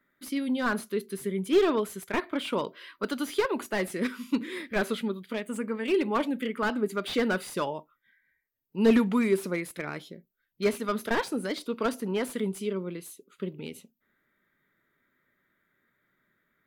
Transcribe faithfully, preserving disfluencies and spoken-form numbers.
все его нюансы, то есть ты сориентировался, страх прошел. Вот эту схему, кстати, раз уж мы тут про это заговорили, можно перекладывать вообще на все, на любые свои страхи. Если вам страшно, значит, вы просто не сориентировались в предмете.